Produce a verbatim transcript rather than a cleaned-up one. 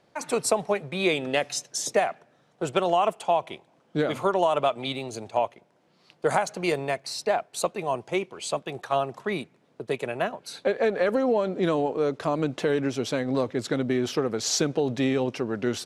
has to at some point be a next step. There's been a lot of talking. Yeah. We've heard a lot about meetings and talking. There has to be a next step, something on paper, something concrete that they can announce. And, and everyone, you know, uh, commentators are saying, look, it's going to be sort of a simple deal to reduce